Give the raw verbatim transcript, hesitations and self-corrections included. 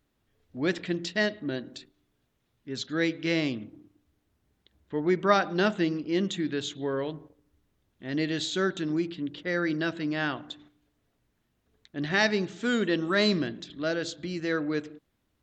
with contentment is great gain. For we brought nothing into this world, and it is certain we can carry nothing out. And having food and raiment, let us be therewith